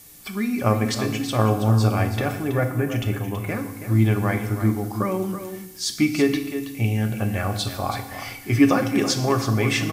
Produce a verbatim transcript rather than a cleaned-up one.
Three um, extensions are ones that I definitely recommend you take a look at. Read and Write for Google Chrome, Speakit, and Announceify. If you'd like to get some more information